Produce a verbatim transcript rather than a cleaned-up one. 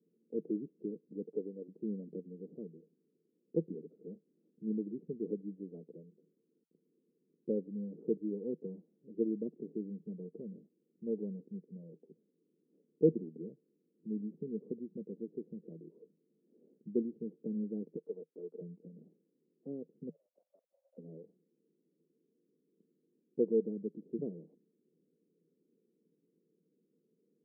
Oczywiście dziadkowie narzucili nam pewne zasady. Po pierwsze, nie mogliśmy wychodzić za zakręt. Pewnie chodziło o to, żeby babcia siedząc na balkonie mogła nas mieć na oku. Po drugie, mieliśmy nie wchodzić na posesję sąsiadów. Byliśmy w stanie zaakceptować te ograniczenia. A przynajmniej tak nam Pogoda dopisywała.